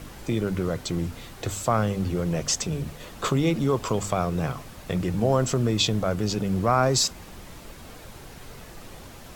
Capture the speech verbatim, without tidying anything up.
Theater directory to find your next team. Create your profile now and get more information by visiting Rise